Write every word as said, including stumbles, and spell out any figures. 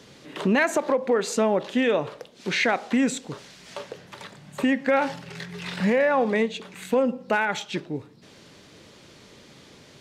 Nessa proporção aqui, ó, o chapisco fica realmente fantástico.